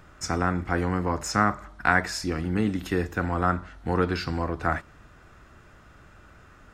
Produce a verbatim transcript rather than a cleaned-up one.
مثلا پیام واتساپ، عکس یا ایمیلی که احتمالاً مورد شما رو تحت